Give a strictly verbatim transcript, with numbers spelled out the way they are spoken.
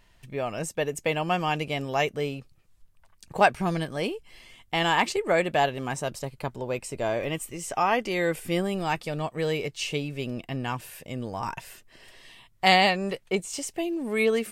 to be honest, but it's been on my mind again lately quite prominently. And I actually wrote about it in my Substack a couple of weeks ago. And it's this idea of feeling like you're not really achieving enough in life. And it's just been really